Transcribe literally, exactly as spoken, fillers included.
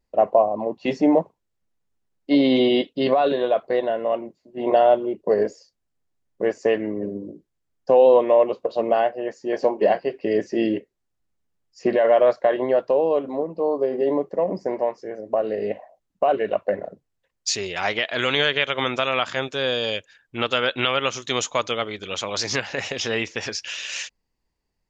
atrapa muchísimo y, y vale la pena, ¿no? Al final, pues, pues el todo, ¿no? Los personajes, sí es un viaje que sí, sí le agarras cariño a todo el mundo de Game of Thrones, entonces vale, vale la pena. Sí, hay que, lo único que hay que recomendarle a la gente no, te, no ver los últimos cuatro capítulos, algo así le dices.